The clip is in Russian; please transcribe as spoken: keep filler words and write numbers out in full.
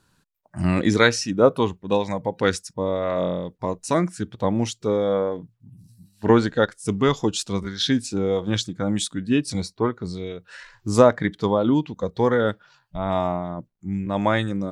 из России, да, тоже должна попасть по, под санкции, потому что вроде как ЦБ хочет разрешить внешнеэкономическую деятельность только за, за криптовалюту, которая а, намайнена